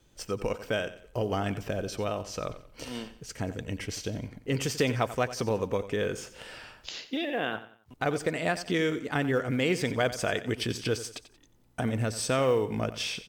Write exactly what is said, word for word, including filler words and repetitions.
to the book that aligned with that as well. So mm. it's kind of an interesting, interesting how flexible the book is. Yeah. I was going to ask you on your amazing website, which is just, I mean, has so much